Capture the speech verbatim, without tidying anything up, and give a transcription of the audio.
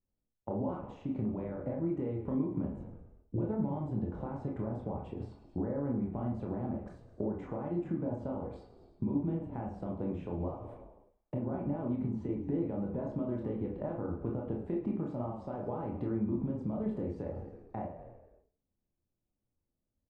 A watch she can wear every day for movement. Whether mom's into classic dress watches, rare and refined ceramics, or tried and true bestsellers, Movement has something she'll love. And right now you can save big on the best Mother's Day gift ever with up to fifty percent off site-wide during Movement's Mother's Day sale at